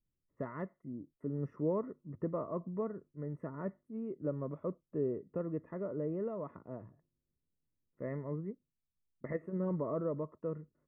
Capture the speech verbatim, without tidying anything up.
سعادتي في المشوار بتبقى اكبر من سعادتي لما بحط تارجت حاجة قليلة واحققها. فاهم قصدي؟ بحس ان انا بقرب اكتر،